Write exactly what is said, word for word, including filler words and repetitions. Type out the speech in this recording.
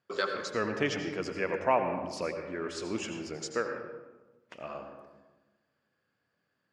Definitely. Experimentation, because if you have a problem, it's like your solution is an experiment. Um,